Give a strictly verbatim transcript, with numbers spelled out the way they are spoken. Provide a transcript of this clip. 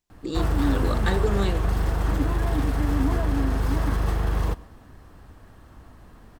Y algo, algo nuevo.